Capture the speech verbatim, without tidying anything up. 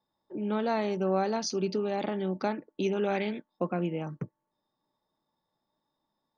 Nola edo hala zuritu beharra neukan idoloaren jokabidea.